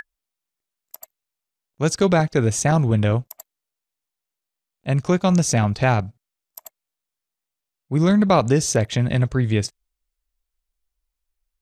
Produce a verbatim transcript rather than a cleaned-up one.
Let's go back to the Sound window and click on the Sound tab. We learned about this section in a previous